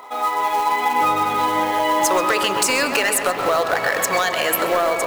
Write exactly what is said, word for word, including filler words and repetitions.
So we're breaking two Guinness Book World Records. One is the world's